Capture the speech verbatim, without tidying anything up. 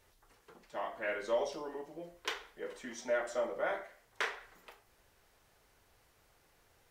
Top pad is also removable. We have two snaps on the back.